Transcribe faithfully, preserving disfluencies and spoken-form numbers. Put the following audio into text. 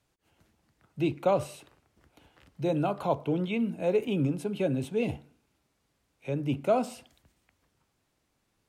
Dikkas. Denna kattungen er det ingen som kjennes ved. En dikkas?